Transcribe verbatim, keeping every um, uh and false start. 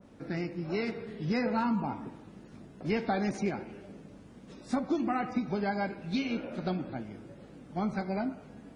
कहते हैं कि ये ये रामबाण, ये पैलेसिया, सब कुछ बड़ा ठीक हो जाएगा, ये एक कदम उठा लिया। कौन सा कदम?